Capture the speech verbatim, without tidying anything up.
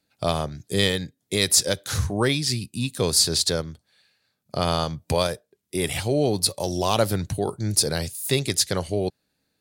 Um, and it's a crazy ecosystem, um, but it holds a lot of importance, and I think it's going to hold